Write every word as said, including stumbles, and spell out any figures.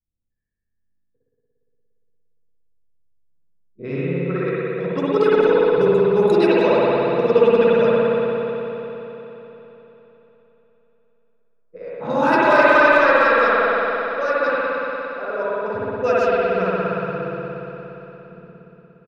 ええ、それ、男でもど毒でも怖いの？男の人でも怖いの？え、怖い怖い怖い怖い怖い怖い。怖い怖い。あの、僕は信じません。